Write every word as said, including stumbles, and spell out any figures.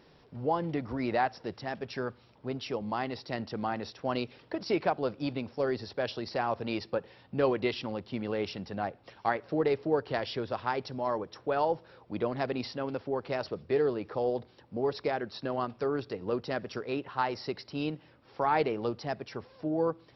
one degree. That's the temperature. Wind chill minus ten to minus twenty. Could see a couple of evening flurries, especially south and east, but no additional accumulation tonight. All right, four-day forecast shows a high tomorrow at twelve. We don't have any snow in the forecast, but bitterly cold. More scattered snow on Thursday. Low temperature eight, high sixteen. Friday, low temperature four.